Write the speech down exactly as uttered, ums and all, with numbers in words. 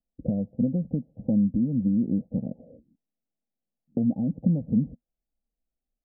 unterstützt von B M W Österreich. Um eins Komma fünf